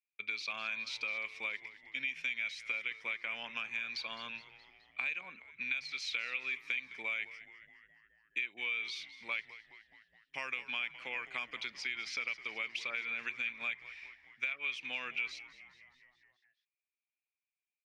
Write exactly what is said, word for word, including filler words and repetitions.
design stuff, like anything aesthetic, like I want my hands on. I don't necessarily think like it was like part of my core competency to set up the website and everything. Like that was more just